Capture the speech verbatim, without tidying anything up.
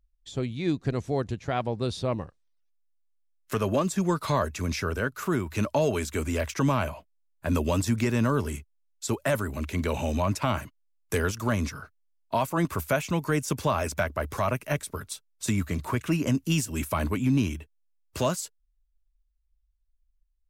so you can afford to travel this summer. For the ones who work hard to ensure their crew can always go the extra mile, and the ones who get in early so everyone can go home on time, there's Grainger, offering professional-grade supplies backed by product experts so you can quickly and easily find what you need. Plus,